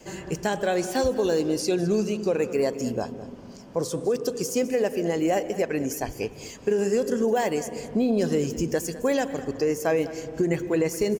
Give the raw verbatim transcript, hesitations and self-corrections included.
está atravesado por la dimensión lúdico-recreativa. Por supuesto que siempre la finalidad es de aprendizaje, pero desde otros lugares, niños de distintas escuelas, porque ustedes saben que una escuela es centro